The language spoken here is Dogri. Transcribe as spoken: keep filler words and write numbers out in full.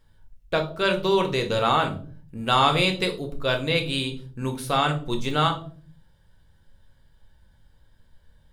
टक्कर-दौड़ दे दुरान नावें ते उपकरणें गी नुकसान पुज्जना